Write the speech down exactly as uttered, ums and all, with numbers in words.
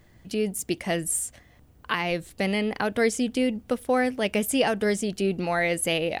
dudes because I've been an outdoorsy dude before. Like, I see outdoorsy dude more as a